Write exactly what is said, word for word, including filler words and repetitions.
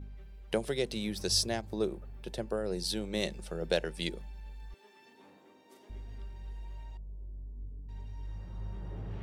Don't forget to use the snap loop to temporarily zoom in for a better view.